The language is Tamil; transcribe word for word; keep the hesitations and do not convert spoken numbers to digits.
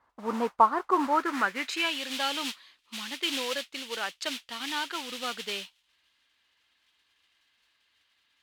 உன்னை பார்க்கும்போது மகிழ்ச்சியா இருந்தாலும் மனதின் ஓரத்தில் ஒரு அச்சம் தானாக உருவாகுதே.